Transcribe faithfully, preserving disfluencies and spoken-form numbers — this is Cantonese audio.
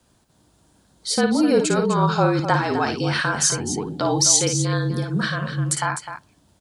細妹約咗我去大圍嘅下城門道食晏飲下午茶